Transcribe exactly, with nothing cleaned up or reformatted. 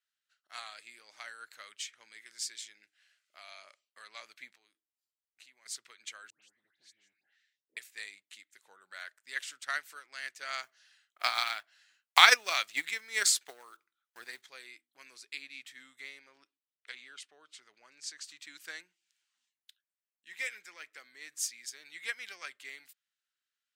Uh, he'll hire a coach. He'll make a decision, uh, or allow the people he wants to put in charge to make a decision if they keep the quarterback. The extra time for Atlanta. Uh, I love, you give me a sport where they play one of those eighty-two game a year sports or the one sixty-two thing. You get into like the mid-season. You get me to like game